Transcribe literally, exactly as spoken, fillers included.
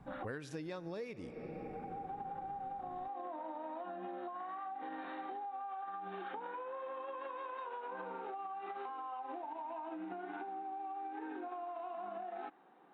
Where's the young lady?